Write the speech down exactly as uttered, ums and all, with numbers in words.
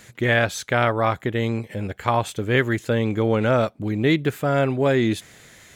gas skyrocketing and the cost of everything going up, we need to find ways